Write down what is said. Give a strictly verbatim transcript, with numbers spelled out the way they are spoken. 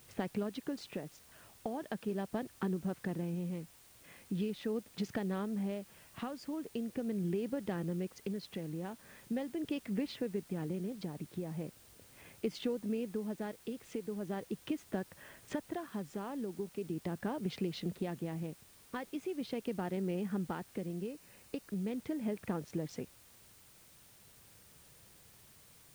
Psychological stress और अकेलापन अनुभव कर रहे हैं। ये शोध, जिसका नाम है household income and labour dynamics in Australia, Melbourne के एक विश्वविद्यालय ने जारी किया है। इस शोध में दो हज़ार एक से दो हज़ार इक्कीस तक सत्रह हज़ार लोगों के डेटा का विश्लेषण किया गया है। आज इसी विषय के बारे में हम बात करेंगे एक मेंटल हेल्थ काउंसलर से।